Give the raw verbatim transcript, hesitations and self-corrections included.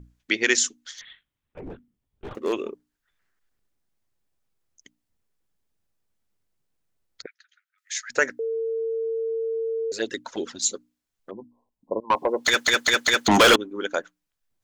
بيهرسوا. مش محتاج زيادة فوق في السما. تمام؟ خلاص مع بعض، طيب طيب طيب طيب موبايلك وتجيب لك حاجة.